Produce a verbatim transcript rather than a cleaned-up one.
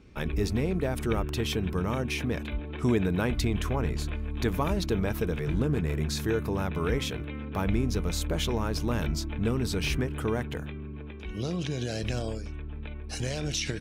is named after optician Bernard Schmidt, who in the nineteen twenties devised a method of eliminating spherical aberration by means of a specialized lens known as a Schmidt corrector. Little did I know, an amateur